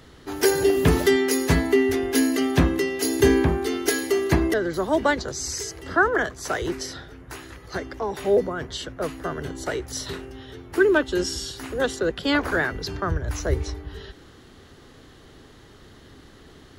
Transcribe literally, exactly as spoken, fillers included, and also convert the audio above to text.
There's a whole bunch of permanent sites, like a whole bunch of permanent sites. Pretty much as the rest of the campground is permanent sites.